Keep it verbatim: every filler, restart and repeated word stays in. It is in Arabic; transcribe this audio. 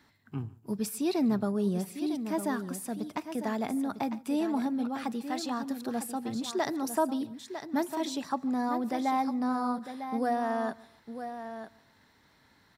وبالسيرة النبوية في كذا قصة بتأكد على أنه قديه مهم الواحد يفرجي عاطفته للصبي، مش لأنه صبي ما نفرجي حبنا ودلالنا و... و...